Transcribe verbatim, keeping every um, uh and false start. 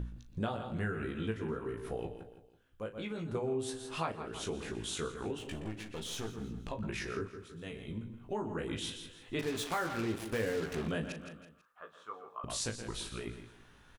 not merely literary folk, but even those higher social circles to which a certain publisher's name or race it is hardly fair to mention, has so obsequiously